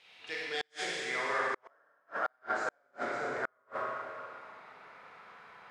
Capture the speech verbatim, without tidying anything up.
Dick